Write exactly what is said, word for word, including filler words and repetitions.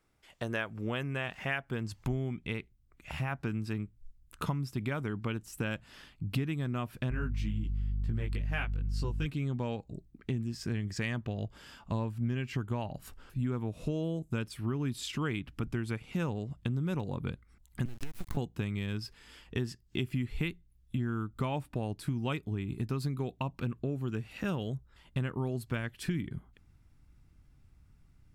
And that when that happens, boom, it happens and comes together, but it's that getting enough energy to make it happen. So thinking about, in this an example of miniature golf, you have a hole that's really straight, but there's a hill in the middle of it. And the difficult thing is, is if you hit your golf ball too lightly, it doesn't go up and over the hill, and it rolls back to you.